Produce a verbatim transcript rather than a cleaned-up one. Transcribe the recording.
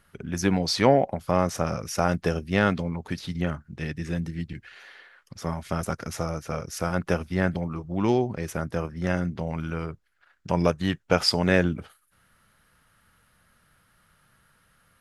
les émotions, enfin, ça, ça intervient dans le quotidien des, des individus. Ça, enfin, ça, ça, ça, ça intervient dans le boulot et ça intervient dans le, dans la vie personnelle.